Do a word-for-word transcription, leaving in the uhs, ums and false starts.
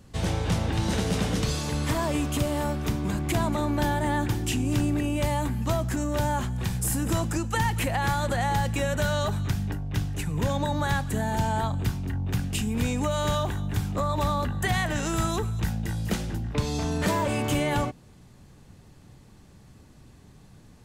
すごくバカだけど今日もまた君を思ってる背景